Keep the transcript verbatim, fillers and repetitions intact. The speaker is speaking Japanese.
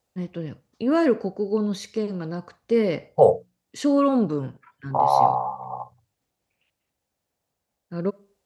えっとね、いわゆる国語の試験がなくて、ほう。小論文なんですよ。ああ。あろ